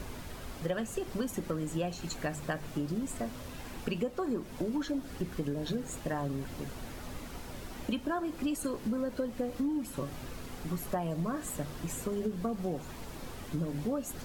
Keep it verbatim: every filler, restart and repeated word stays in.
Дровосек высыпал из ящичка остатки риса, приготовил ужин и предложил страннику. Приправой к рису было только мисо, густая масса из соевых бобов, но гость